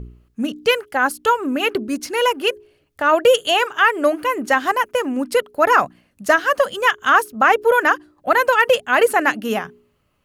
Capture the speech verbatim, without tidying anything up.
ᱢᱤᱫᱴᱟᱝ custom made ᱵᱤᱪᱷᱱᱟᱹ ᱞᱟᱹᱜᱤᱫ ᱠᱟᱹᱣᱰᱤ ᱮᱢ ᱟᱨ ᱱᱚᱝᱠᱟᱱ ᱡᱟᱦᱟᱱᱟᱜ ᱛᱮ ᱢᱩᱪᱟᱹᱫ ᱠᱚᱨᱟᱣ ᱡᱟᱦᱟᱸ ᱫᱚ ᱤᱧᱟᱹᱜ ᱟᱸᱥ ᱵᱟᱭ ᱯᱩᱨᱩᱱᱟ ᱚᱱᱟ ᱫᱚ ᱟᱹᱰᱤ ᱟᱹᱲᱤᱥ ᱟᱱᱟᱜ ᱜᱮᱭᱟ ᱾